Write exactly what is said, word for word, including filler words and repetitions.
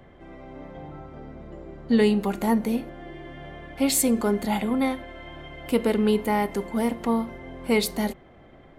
Lo importante es encontrar una que permita a tu cuerpo estar